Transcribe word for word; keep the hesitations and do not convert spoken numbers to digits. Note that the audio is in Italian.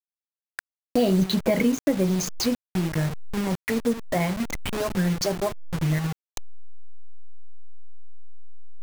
È il chitarrista degli Street Legal, una tribute band che omaggia Bob Dylan.